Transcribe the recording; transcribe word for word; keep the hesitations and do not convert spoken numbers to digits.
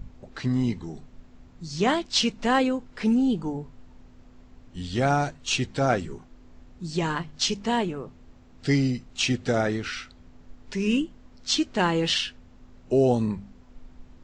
Книгу. Я читаю книгу. Я читаю. Я читаю. Ты читаешь. Ты читаешь. Он